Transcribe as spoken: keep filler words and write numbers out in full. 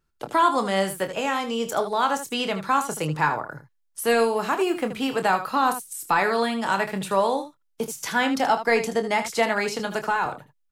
The problem is that A I needs a lot of speed and processing power. So how do you compete without costs spiraling out of control? It's time to upgrade to the next generation of the cloud.